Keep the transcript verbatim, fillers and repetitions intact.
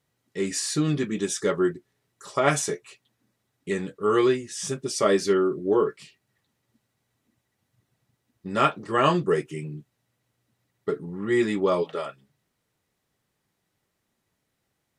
a soon-to-be-discovered classic in early synthesizer work. Not groundbreaking, but really well done.